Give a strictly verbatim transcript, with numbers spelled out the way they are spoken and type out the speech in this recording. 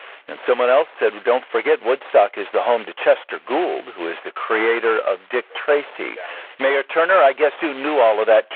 And someone else said, don't forget, Woodstock is the home to Chester Gould, who is the creator of Dick Tracy. Mayor Turner, I guess you knew all of that